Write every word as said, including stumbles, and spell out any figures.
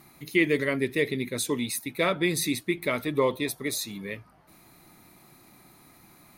richiede grande tecnica solistica, bensì spiccate doti espressive.